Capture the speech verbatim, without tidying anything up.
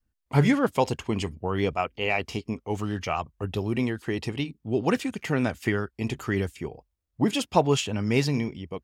Have you ever felt a twinge of worry about A I taking over your job or diluting your creativity? Well, what if you could turn that fear into creative fuel? We've just published an amazing new ebook